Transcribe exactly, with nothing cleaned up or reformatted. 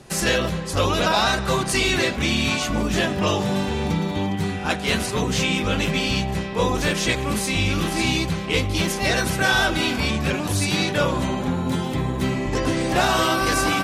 Sil, s touhle bárkou cíli blíž můžem plout. Ať jen zkouší vlny být, bouře všechnu sílu vzít, jen tím směrem správný vítr musí dout. Dál ke svým